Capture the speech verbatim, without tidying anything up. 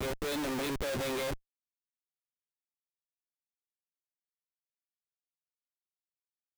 जैसे नंबरिंग कर देंगे।